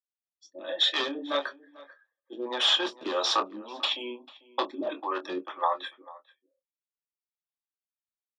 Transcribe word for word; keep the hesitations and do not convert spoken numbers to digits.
Zdaje się jednak, że nie wszystkie osobniki podległy tej klątwie.